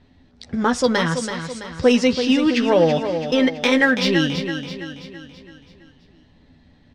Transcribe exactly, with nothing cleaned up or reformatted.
Muscle mass, muscle mass, mass plays, a, plays huge a huge role, role in energy. energy.